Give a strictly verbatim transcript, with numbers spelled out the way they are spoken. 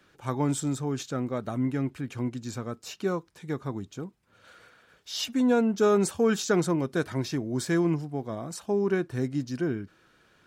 박원순 서울시장과 남경필 경기지사가 티격태격하고 있죠. 십이 년 전 서울시장 선거 때 당시 오세훈 후보가 서울의 대기지를